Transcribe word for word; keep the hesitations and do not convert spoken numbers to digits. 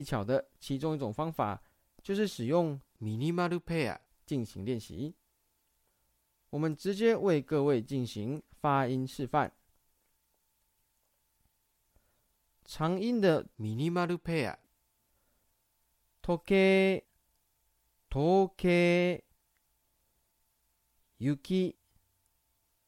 技巧的其中一种方法就是使用ミニマルペア进行练习。我们直接为各位进行发音示范。长音的ミニマルペア、時計、統計、雪、